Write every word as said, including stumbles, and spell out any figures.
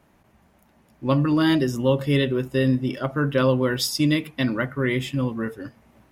Lumberland is located within the Upper Delaware Scenic and Recreational River.